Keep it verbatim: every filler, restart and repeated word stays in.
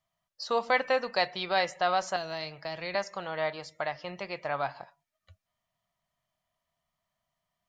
Su oferta educativa está basada en carreras con horarios para gente que trabaja.